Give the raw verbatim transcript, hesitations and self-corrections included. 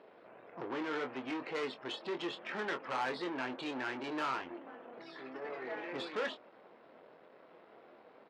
a winner of the U K's prestigious Turner Prize in nineteen ninety-nine. His first